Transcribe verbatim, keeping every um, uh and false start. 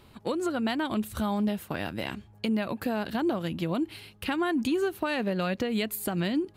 Unsere Männer und Frauen der Feuerwehr. In der Ucker-Randau-Region kann man diese Feuerwehrleute jetzt sammeln